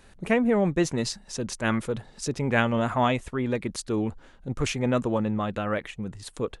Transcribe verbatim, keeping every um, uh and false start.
"We came here on business," said Stamford, sitting down on a high three-legged stool and pushing another one in my direction with his foot.